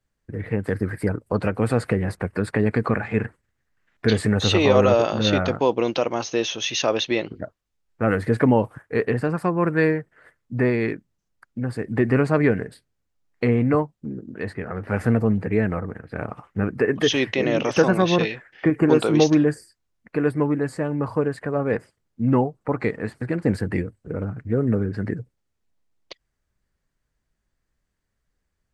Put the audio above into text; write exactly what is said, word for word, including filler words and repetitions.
Inteligencia artificial. Otra cosa es que haya aspectos que haya que corregir. Pero si no estás a Sí, favor de la, ahora de sí te la- puedo preguntar más de eso si sabes bien. la- Claro, es que es como, eh, ¿estás a favor de, de, no sé, de, de los aviones? Eh, no, es que a mí me parece una tontería enorme. O sea, me- te- te- Sí, eh, tienes ¿estás a razón favor ese que, que punto los de vista. móviles, que los móviles sean mejores cada vez? No, ¿por qué? Es, es que no tiene sentido, de verdad. Yo no veo el sentido.